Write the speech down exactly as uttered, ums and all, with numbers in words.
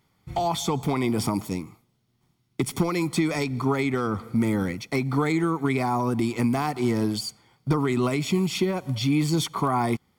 also pointing to something. It's pointing to a greater marriage, a greater reality, and that is the relationship Jesus Christ